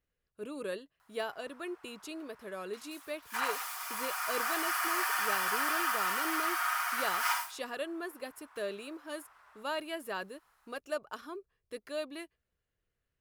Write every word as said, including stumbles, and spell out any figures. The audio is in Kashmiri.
روٗرَل یا أربن ٹیٖچنٛگ میتھڈالجی پٮ۪ٹھ یہِ زِ أربنَس منٛز یا روٗرَل گامَن منٛز یا شہرن منٛز گژھِ تعلیٖم حظ واریاہ زیادٕ مطلب اہم تہٕ قٲبلِ۔